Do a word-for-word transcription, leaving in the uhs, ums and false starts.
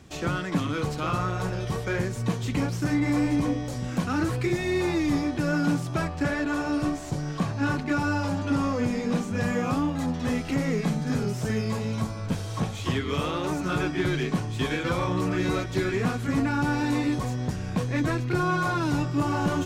Shining on her tired face, she kept singing out of key. The spectators had got no ears, they only came to see. She was not a beauty, she did only her duty every night in that club while